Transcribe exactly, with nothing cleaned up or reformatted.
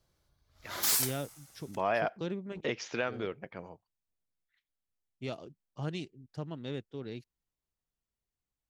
Ya çok Baya çok garibime ekstrem bir gidiyor. örnek ama. Ya hani tamam, evet, doğru.